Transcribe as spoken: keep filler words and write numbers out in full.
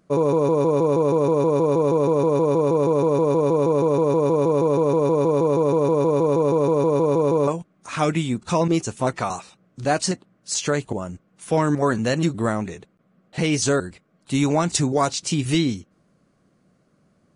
Oh, how do you call me to fuck off? That's it, strike one, four more and then you grounded. Hey Zerg, do you want to watch T V?